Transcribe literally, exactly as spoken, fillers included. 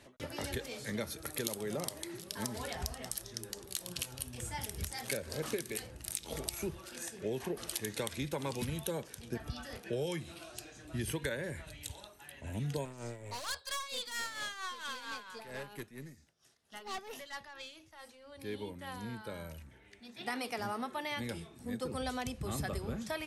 Que, venga, es que la abuela. Venga. Ahora, ahora. Que sale, que sale. ¿Qué? Es Pepe. Josu, otro. Qué cajita más bonita. De... ¡Uy! ¿Y eso qué es? ¡Anda! ¡Otra hija! ¿Qué es? ¿Qué tiene? La virgen de la cabeza, qué bonita. Qué bonita. Dame, que la vamos a poner aquí, venga, junto mételo. Con la mariposa. Anda, ¿te gusta? ¿Eh?